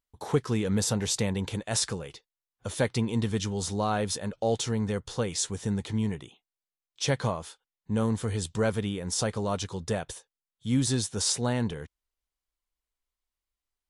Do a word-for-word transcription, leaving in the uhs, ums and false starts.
Quickly, a misunderstanding can escalate, affecting individuals' lives and altering their place within the community. Chekhov, known for his brevity and psychological depth, uses the slander